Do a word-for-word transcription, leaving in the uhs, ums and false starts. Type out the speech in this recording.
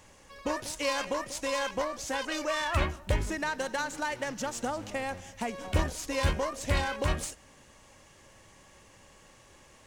Boobs here, boobs there, boobs everywhere. Boobs in the dance like them just don't care. Hey, boobs there, boobs here, boobs.